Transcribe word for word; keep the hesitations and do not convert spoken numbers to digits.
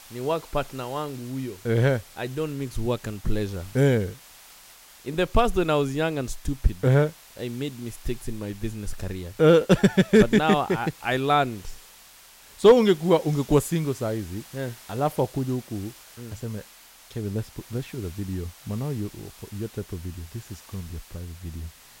ni work partner wangu huyo. Uh-huh. I don't mix work and pleasure. Uh-huh. In the past when I was young and stupid, uh-huh. I made mistakes in my business career. Uh. But now I, I learned. So ungekuwa ungekuwa single saa hizi, yeah. Alafu akuja huku mm. aseme Kevin, let's put, let's shoot a video. But now you for your type of video, this is going to be a private video.